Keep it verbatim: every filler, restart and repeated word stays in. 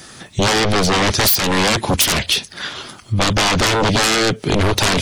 یا وزارت صنایع کوچک و بعدا دیگه اینو